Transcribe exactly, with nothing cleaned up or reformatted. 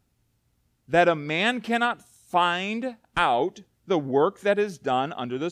that a man cannot find out the work that is done under the